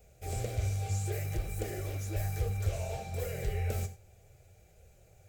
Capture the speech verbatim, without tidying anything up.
Sick of feels, lack of